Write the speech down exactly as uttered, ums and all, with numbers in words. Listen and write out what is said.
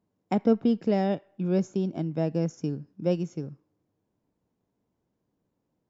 Atopiclair Eucerin and Vagisil Vagisil